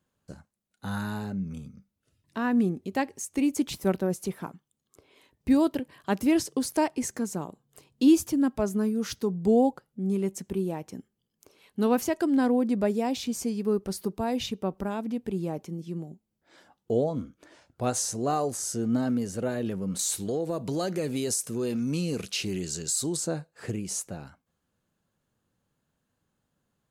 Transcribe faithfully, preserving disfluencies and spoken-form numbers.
Аминь. Аминь. Итак, с тридцать четвёртого стиха. Петр отверз уста и сказал: «Истинно познаю, что Бог нелицеприятен, но во всяком народе, боящийся Его и поступающий по правде, приятен Ему». Он послал сынам Израилевым слово, благовествуя мир через Иисуса Христа.